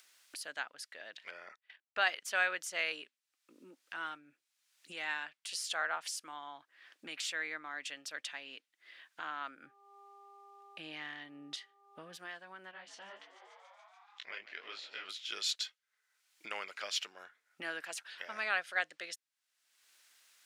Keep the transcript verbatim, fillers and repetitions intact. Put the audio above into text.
So that was good. Yeah. But so I would say, um, yeah, just start off small. Make sure your margins are tight. Um, and what was my other one that I said? I think it was it was just knowing the customer. Know the customer. Yeah. Oh my God, I forgot the biggest.